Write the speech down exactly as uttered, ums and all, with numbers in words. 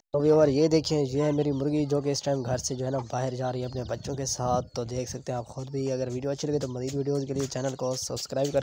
तो व्यूअर ये देखें, ये है मेरी मुर्गी जो कि इस टाइम घर से जो है ना बाहर जा रही है अपने बच्चों के साथ। तो देख सकते हैं आप खुद भी। अगर वीडियो अच्छी लगे तो मज़ीद वीडियोज़ के लिए चैनल को सब्सक्राइब कर